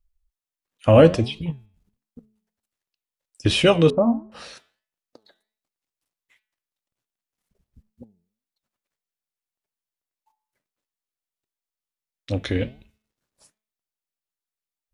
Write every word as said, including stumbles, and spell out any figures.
Ah ouais, t'es sûr? T'es sûr de ça? Ok.